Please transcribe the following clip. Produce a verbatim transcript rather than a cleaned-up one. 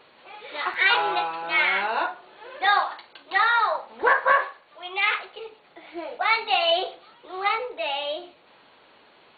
No, I'm not. No, no. We're not. One day, one day.